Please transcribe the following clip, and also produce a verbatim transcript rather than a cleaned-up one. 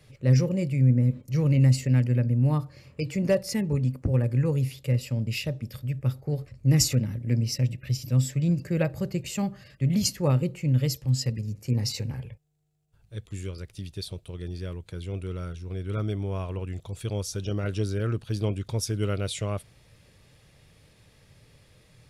La journée, du, journée nationale de la mémoire est une date symbolique pour la glorification des chapitres du parcours national. Le message du président souligne que la protection de l'histoire est une responsabilité nationale. Et plusieurs activités sont organisées à l'occasion de la journée de la mémoire. Lors d'une conférence, Jamal Al-Jazair, le président du Conseil de la Nation, a